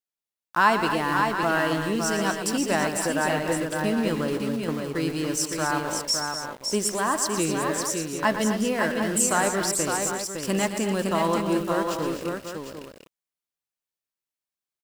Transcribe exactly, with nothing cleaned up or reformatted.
I began by using up tea bags that I had been accumulating from previous travels. These last few years, I've been here in cyberspace, connecting with all of you virtually.